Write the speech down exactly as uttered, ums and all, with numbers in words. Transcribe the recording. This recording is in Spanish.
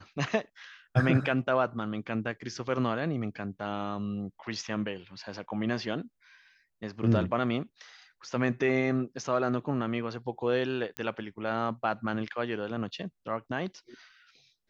A mí me encanta Batman, me encanta Christopher Nolan y me encanta mm, Christian Bale. O sea, esa combinación es brutal Mm, para mí. Justamente mm, estaba hablando con un amigo hace poco del- de la película Batman, El Caballero de la Noche, Dark Knight.